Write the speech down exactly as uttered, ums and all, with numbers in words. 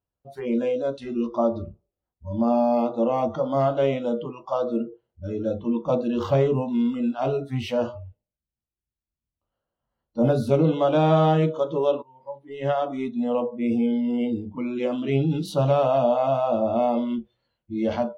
في ليلة القدر وما أدراك ما ليلة القدر ليلة القدر خير من ألف شهر تنزل الملائكة والروح فيها بإذن ربهم من كل أمر سلام هي حتى